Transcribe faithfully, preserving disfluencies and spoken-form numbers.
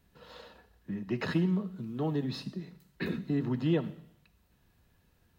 des crimes non élucidés. Et vous dire